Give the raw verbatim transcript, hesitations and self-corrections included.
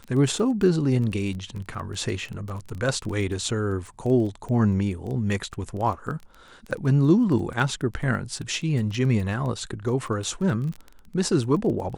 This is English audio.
They were so busily engaged in conversation about the best way to serve cold cornmeal mixed with water that when Lulu asked her parents if she and Jimmy and Alice could go for a swim, Missus Wibblewobble